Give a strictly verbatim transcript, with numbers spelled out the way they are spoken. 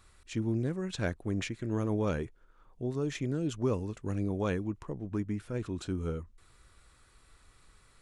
She will never attack when she can run away, although she knows well that running away would probably be fatal to her.